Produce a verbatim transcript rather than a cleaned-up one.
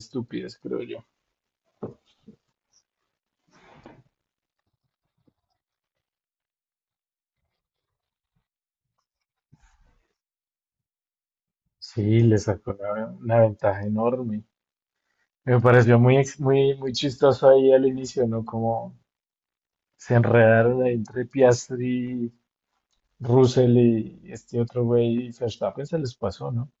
estupidez, creo yo. Sí, le sacó una, una ventaja enorme. Me pareció muy, ex- muy, muy chistoso ahí al inicio, ¿no? Como se enredaron ahí entre Piastri, Russell y este otro güey, y Verstappen se les pasó, ¿no?